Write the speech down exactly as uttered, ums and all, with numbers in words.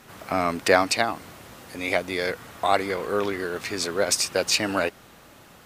um, downtown. And he had the uh, audio earlier of his arrest. That's him right